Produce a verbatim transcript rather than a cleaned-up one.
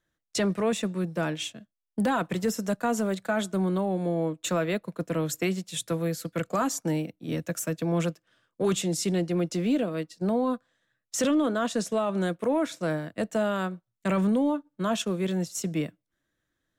тем проще будет дальше. Да, придется доказывать каждому новому человеку, которого вы встретите, что вы суперклассный, и это, кстати, может очень сильно демотивировать, но все равно наше славное прошлое — это равно наша уверенность в себе.